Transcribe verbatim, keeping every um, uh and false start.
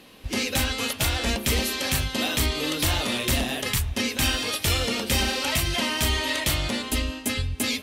Y vamos para la fiesta, vamos a bailar. Y vamos todos a bailar. Y